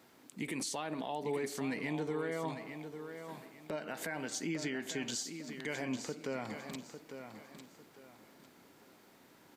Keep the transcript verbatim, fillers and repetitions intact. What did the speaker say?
You can slide them all the way from the end of the rail, but I found it's easier to just go ahead and put the